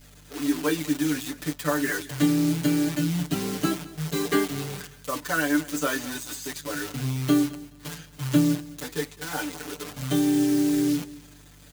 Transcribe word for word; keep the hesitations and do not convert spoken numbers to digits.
you, what you can do is you pick target areas. So I'm kind of emphasizing this as six pointer. I take that rhythm.